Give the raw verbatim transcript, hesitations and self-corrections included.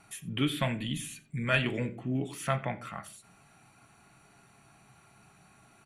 deux cent dix Mailleroncourt-Saint-Pancrace